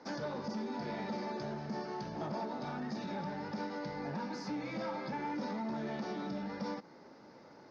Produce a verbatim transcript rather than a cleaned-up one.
So together, hold on to her, and I'm see all kinds of ways.